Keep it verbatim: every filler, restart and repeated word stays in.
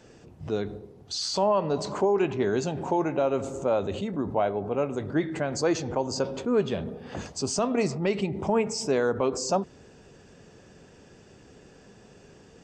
The psalm that's quoted here isn't quoted out of uh, the Hebrew Bible, but out of the Greek translation called the Septuagint. So somebody's making points there about some